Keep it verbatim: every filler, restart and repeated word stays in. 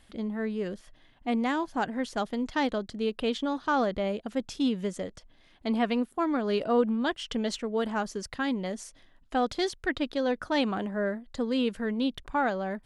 in her youth, and now thought herself entitled to the occasional holiday of a tea visit, and having formerly owed much to Mister Woodhouse's kindness, felt his particular claim on her to leave her neat parlour